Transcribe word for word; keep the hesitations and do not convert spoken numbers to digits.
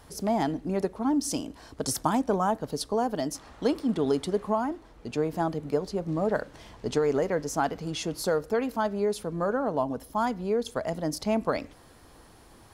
this man near the crime scene. But despite the lack of physical evidence linking Dooley to the crime, the jury found him guilty of murder. The jury later decided he should serve thirty-five years for murder along with five years for evidence tampering.